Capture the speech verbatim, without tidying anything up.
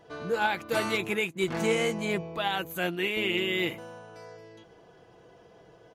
Ну а кто не крикнет тени, пацаны?